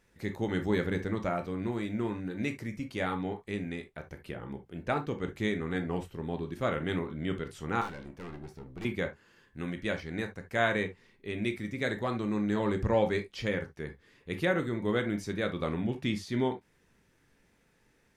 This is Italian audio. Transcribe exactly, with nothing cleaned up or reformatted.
che, come voi avrete notato, noi non né critichiamo e né attacchiamo. Intanto perché non è il nostro modo di fare, almeno il mio personale all'interno di questa rubrica. Non mi piace né attaccare e né criticare quando non ne ho le prove certe. È chiaro che un governo insediato da non moltissimo